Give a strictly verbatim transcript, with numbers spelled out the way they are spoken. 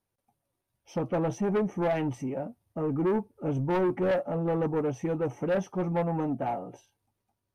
Sota la seva influència, el grup es bolca en l'elaboració de frescos monumentals.